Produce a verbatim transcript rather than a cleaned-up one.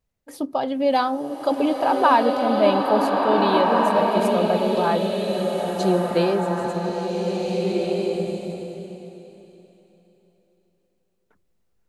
Isso pode virar um campo de trabalho também, consultoria dessa questão da linguagem de empresas.